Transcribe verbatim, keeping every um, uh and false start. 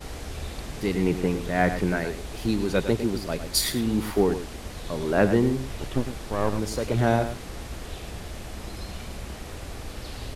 did anything bad tonight. He was, I think he was like two for eleven, twelve in the second half.